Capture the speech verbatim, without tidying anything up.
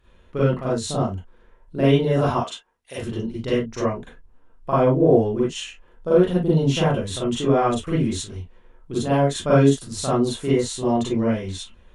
burnt by the sun, lay near the hut, evidently dead drunk, by a wall which, though it had been in shadow some two hours previously, was now exposed to the sun's fierce slanting rays.